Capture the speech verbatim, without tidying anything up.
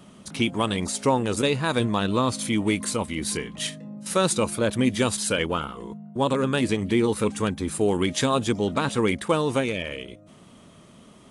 keep running strong as they have in my last few weeks of usage. First off, let me just say wow, what an amazing deal for twenty-four rechargeable battery twelve A A.